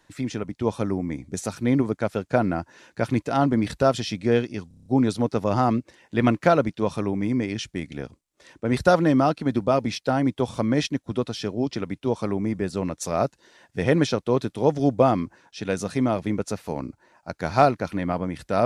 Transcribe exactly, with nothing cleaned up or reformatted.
הסניפים של הביטוח הלאומי, בסכנין ובכפר כנא, כך נטען במכתב ששיגר ארגון יוזמות אברהם למנכ"ל הביטוח הלאומי מאיר שפיגלר. במכתב נאמר כי מדובר בשתיים מתוך חמש נקודות השירות של הביטוח הלאומי באזור נצרת, והן משרתות את רוב רובם של האזרחים הערבים בצפון. הקהל, כך נאמר במכתב,